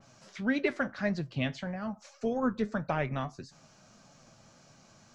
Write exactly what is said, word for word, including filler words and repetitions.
three different kinds of cancer now, four different diagnoses.